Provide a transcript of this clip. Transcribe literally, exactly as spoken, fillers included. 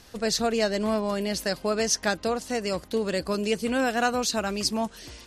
Soria de nuevo en este jueves catorce de octubre, con diecinueve grados ahora mismo